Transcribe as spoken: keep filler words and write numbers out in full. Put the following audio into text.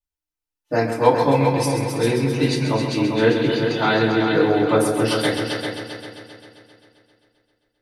Sein Vorkommen ist im Wesentlichen auf die nördlichen Teile Mitteleuropas beschränkt.